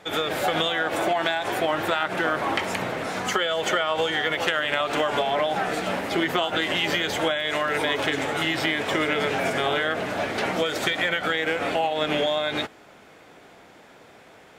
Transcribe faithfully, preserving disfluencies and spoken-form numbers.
The familiar format, form factor, trail travel, you're going to carry an outdoor bottle. So we felt the easiest way in order to make it easy, intuitive, and familiar was to integrate it all in one.